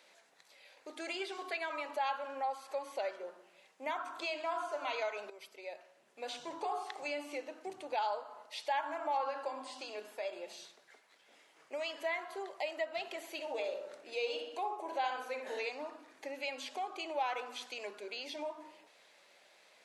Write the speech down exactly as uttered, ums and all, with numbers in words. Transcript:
O turismo tem aumentado no nosso concelho, não porque é a nossa maior indústria, mas por consequência de Portugal estar na moda como destino de férias. No entanto, ainda bem que assim o é, e aí concordamos em pleno que devemos continuar a investir no turismo,